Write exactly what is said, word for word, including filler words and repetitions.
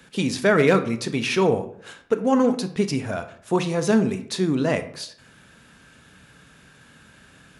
He's very ugly, to be sure, but one ought to pity her, for she has only two legs.